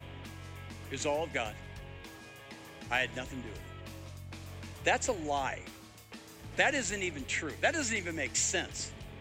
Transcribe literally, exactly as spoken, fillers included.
It was all of God. I had nothing to do with it. That's a lie. That isn't even true. That doesn't even make sense.